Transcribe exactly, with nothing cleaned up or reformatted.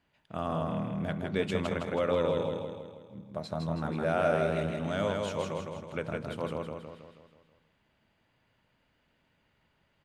Um, me, de hecho, me recuerdo pasando Navidad y Año Nuevo solo, completamente solo.